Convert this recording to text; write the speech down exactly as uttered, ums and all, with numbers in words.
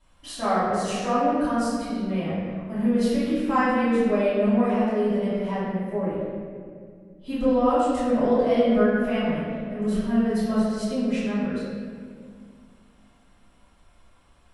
Star was a strongly constituted man, one who was fifty-five years, weighing no more heavily than if it had been forty. He belonged to an old Edinburgh family, and was one of its most distinguished members.